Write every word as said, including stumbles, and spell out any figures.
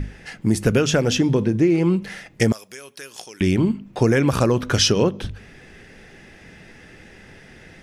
מסתבר שאנשים בודדים הם הרבה יותר חולים, כולל מחלות קשות,